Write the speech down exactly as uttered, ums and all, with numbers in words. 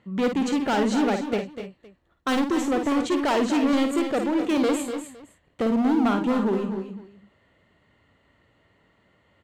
तब्येतीची काळजी वाटते आणि तू स्वतःची काळजी घेण्याचे कबूल केलेस तर मी मागे होईल.